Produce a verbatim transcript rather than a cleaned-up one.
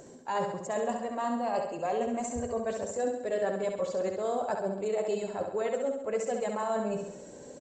a escuchar las demandas, a activar las mesas de conversación, pero también, por sobre todo, a cumplir aquellos acuerdos. Por eso el llamado al Ministerio